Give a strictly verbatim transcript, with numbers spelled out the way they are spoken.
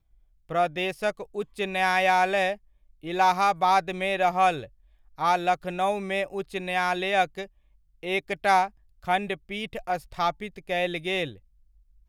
प्रदेशक उच्च न्यायालय इलाहाबादमे रहल आ लखनउमे उच्च न्यायालयक एकटा खण्डपीठ स्थापित कयल गेल।